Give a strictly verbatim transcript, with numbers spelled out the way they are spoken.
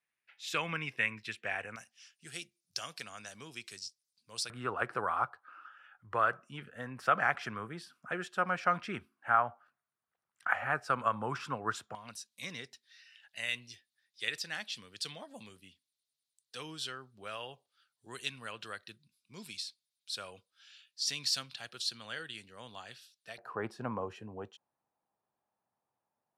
So many things just bad. And I, you hate dunking on that movie because most likely you like The Rock. But even in some action movies, I was talking about Shang-Chi, how I had some emotional response in it, and yet it's an action movie. It's a Marvel movie. Those are well-written, well-directed movies. So seeing some type of similarity in your own life, that creates an emotion which